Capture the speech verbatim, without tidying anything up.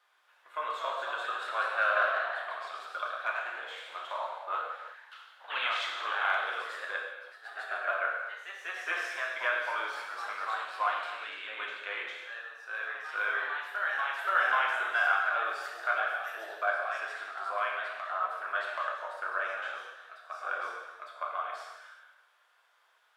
From the top, it just looks like a, to be honest, it looks a bit like a petri dish from the top, but when you actually pull it out, it looks a bit, a bit better. This, this, this again follows in the similar design to the wind gauge. So, so it's very nice, very nice that now has kind of thought about that system design uh, for the most part across their range. So that's quite nice.